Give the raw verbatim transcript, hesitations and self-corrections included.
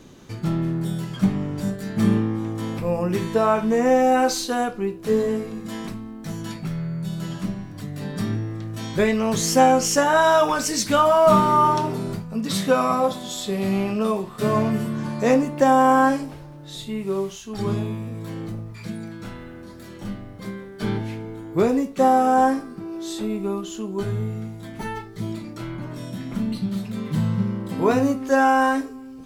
Only darkness every day. Ain't no sunshine once it's gone, and this house just ain't no home anytime she goes away. Anytime she goes away. Anytime